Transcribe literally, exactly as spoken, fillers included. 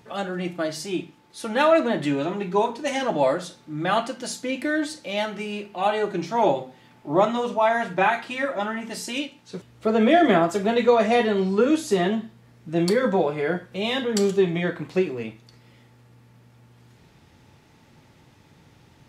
underneath my seat. So now what I'm going to do is I'm going to go up to the handlebars, mount up the speakers and the audio control, run those wires back here underneath the seat. So for the mirror mounts, I'm going to go ahead and loosen the mirror bolt here and remove the mirror completely.